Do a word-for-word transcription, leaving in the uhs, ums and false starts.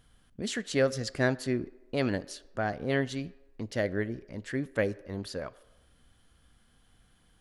Mister Childs has come to eminence by energy, integrity, and true faith in himself.